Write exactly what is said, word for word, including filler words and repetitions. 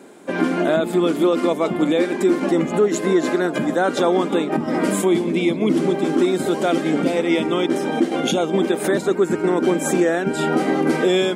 A Vila de Vila Cova à Colheira, temos dois dias de grande atividade. Já ontem foi um dia muito, muito intenso, a tarde inteira e a noite já de muita festa, coisa que não acontecia antes.